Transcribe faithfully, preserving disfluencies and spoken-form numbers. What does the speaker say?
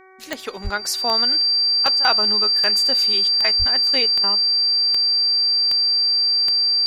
Sämtliche Umgangsformen, hatte aber nur begrenzte Fähigkeiten als Redner.